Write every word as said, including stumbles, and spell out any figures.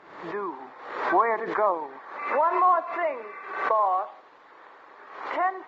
do, where to go. One more thing, boss. Ten